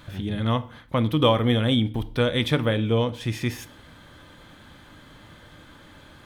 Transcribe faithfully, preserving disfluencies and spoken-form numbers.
alla fine, no? Quando tu dormi non hai input e il cervello si si